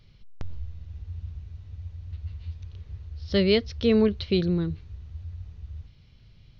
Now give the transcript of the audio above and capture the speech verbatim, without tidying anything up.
советские мультфильмы